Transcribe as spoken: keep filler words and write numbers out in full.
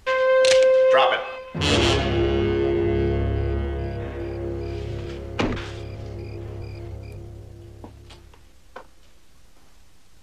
Drop it.